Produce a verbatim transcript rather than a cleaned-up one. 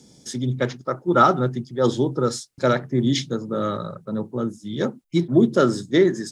significativo que está curado, né? Tem que ver as outras características da, da neoplasia. E muitas vezes